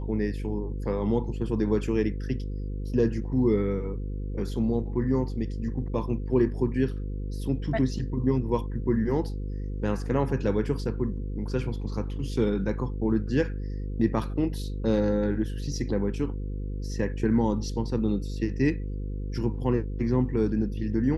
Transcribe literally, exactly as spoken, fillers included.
On est sur, enfin, à moins qu'on soit sur des voitures électriques qui là du coup euh, sont moins polluantes, mais qui du coup par contre pour les produire sont tout ouais. aussi polluantes, voire plus polluantes. Ben, dans ce cas-là, en fait, la voiture, ça pollue. Donc ça, je pense qu'on sera tous euh, d'accord pour le dire. Mais par contre, euh, le souci, c'est que la voiture, c'est actuellement indispensable dans notre société. Je reprends l'exemple de notre ville de Lyon.